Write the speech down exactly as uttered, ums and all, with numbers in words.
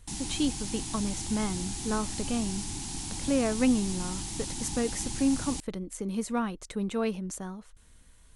The chief of the honest men laughed again, a clear ringing laugh that bespoke supreme confidence in his right to enjoy himself.